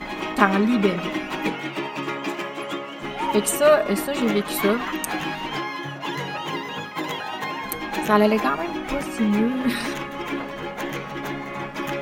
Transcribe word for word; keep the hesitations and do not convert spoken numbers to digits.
par libérer. Fait que ça, ça j'ai vécu ça. Ça allait quand même pas si mieux.